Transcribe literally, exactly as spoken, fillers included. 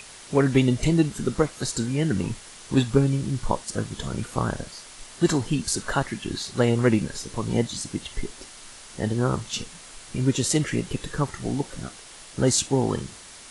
What had been intended for the breakfast of the enemy was burning in pots over tiny fires. Little heaps of cartridges lay in readiness upon the edges of each pit, and an armchair, in which a sentry had kept a comfortable lookout, lay sprawling,